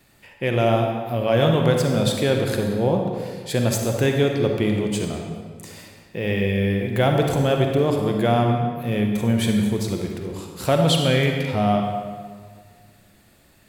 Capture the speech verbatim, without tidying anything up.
אלא הרעיון הוא בעצם להשקיע בחברות שהן אסטרטגיות לפעילות שלנו. גם בתחומי הביטוח וגם בתחומים שמחוץ לביטוח. חד משמעית,